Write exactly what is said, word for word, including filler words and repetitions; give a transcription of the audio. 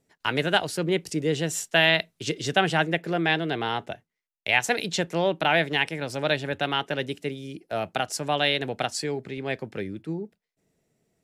A mně teda osobně přijde, že jste, že, že tam žádný takové jméno nemáte. Já jsem i četl právě v nějakých rozhovorech, že vy tam máte lidi, kteří uh, pracovali nebo pracují přímo jako pro YouTube.